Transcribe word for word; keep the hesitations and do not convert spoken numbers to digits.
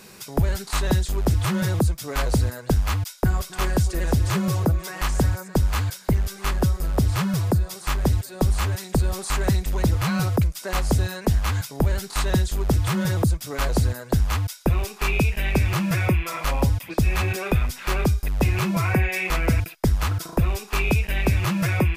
Wind changed with the dreams and present. Now twisted to the man. In the middle of the strange, so strange, so strange when you're out confessing. Wind changed with the dreams and present. Don't be hanging around my hall, twisting up, in the wire. Don't be hanging around.